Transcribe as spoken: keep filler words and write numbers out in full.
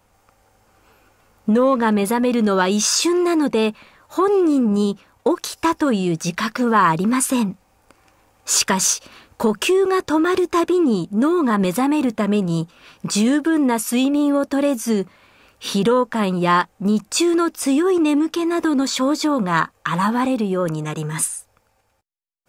脳が目覚めるのは一瞬なので、本人に起きたという自覚はありません。しかし、呼吸が止まるたびに脳が目覚めるために十分な睡眠をとれず、疲労感や日中の強い眠気などの症状が現れるようになります。